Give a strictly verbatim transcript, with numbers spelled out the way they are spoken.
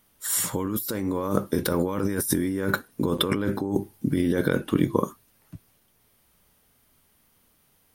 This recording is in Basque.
Foruzaingoa eta Guardia Zibilak gotorleku bilakaturikoa.